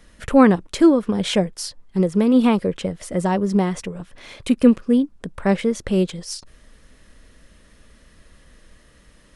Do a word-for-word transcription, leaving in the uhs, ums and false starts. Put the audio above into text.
I've torn up two of my shirts and as many handkerchiefs as I was master of to complete the precious pages.